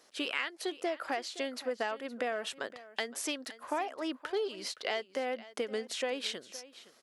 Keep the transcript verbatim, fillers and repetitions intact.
She answered their questions without embarrassment and seemed quietly pleased at their demonstrations.